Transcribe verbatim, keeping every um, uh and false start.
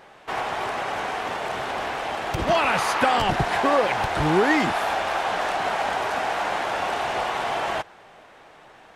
What a stomp. Good grief.